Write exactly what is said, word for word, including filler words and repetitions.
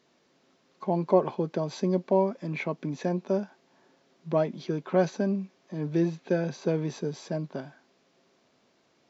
Concorde Hotel Singapore and Shopping Centre, Bright Hill Crescent and Visitor Services Centre